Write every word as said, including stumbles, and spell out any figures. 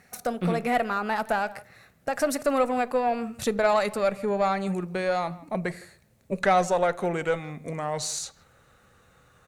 v tom, kolik mm. her máme a tak. Tak jsem si k tomu rovnou jako přibrala i to archivování hudby, a abych ukázala jako lidem u nás,